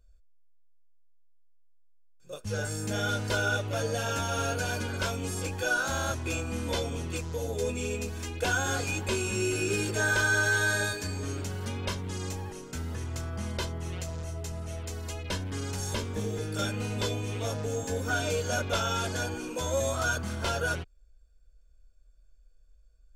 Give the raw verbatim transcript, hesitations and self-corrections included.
Bakas na kapalaran ang sikapin mong tipunin, kaibigan. Subukan mong mabuhay, labanan mo at harap